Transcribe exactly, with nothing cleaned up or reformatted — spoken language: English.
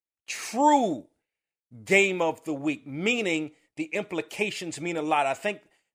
true game of the week, meaning the implications mean a lot. I think